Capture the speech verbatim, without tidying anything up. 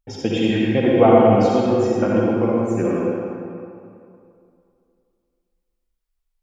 specifiche riguardano la sua densità di popolazione.